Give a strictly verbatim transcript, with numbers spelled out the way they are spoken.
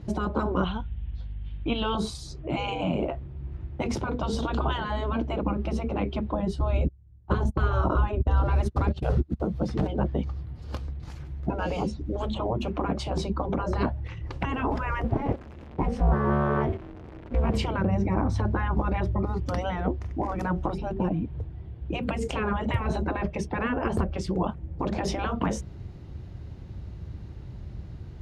estaba tan baja. Y los eh, expertos recomiendan invertir porque se cree que puede subir hasta a veinte dólares por acción. Entonces, pues imagínate, ganarías mucho, mucho por acción si compras ya. Pero obviamente es una inversión arriesgada, o sea, también podrías perder tu dinero, un gran porcentaje. Y pues claramente vas a tener que esperar hasta que suba, porque si no, pues